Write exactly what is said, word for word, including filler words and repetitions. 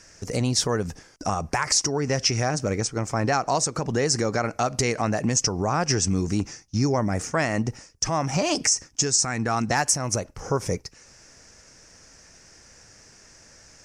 with any sort of uh, backstory that she has, but I guess we're going to find out. Also, a couple days ago, got an update on that Mister Rogers movie, You Are My Friend. Tom Hanks just signed on. That sounds like perfect